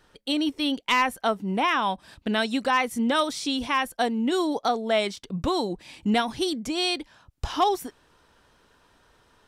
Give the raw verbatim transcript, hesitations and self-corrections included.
anything as of now, but now you guys know she has a new alleged boo. Now he did post